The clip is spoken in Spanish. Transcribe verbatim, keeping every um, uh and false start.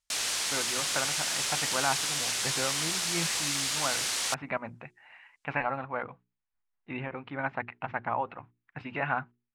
pero Dios sacaron esa, esa secuela hace como desde dos mil diecinueve, básicamente, que sacaron el juego y dijeron que iban a, sa- a sacar otro. Así que, ajá.